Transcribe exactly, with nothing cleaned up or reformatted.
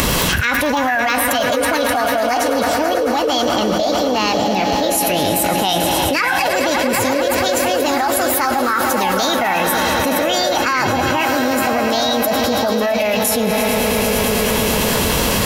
after they were arrested in twenty twelve for allegedly killing women and baking them in their pastries, okay? Not only would they consume these pastries, they would also sell them off to their neighbors. The three uh, would apparently use the remains of people murdered to